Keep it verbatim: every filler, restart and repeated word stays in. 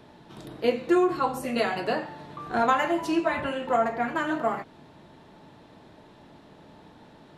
എറ്റൂഡ് ഹൗസിന്റെ ആണിത്. വളരെ ചീപ്പ് ആയിട്ടുള്ള ഒരു പ്രോഡക്റ്റ് ആണ്, നല്ല പ്രോഡക്റ്റ്.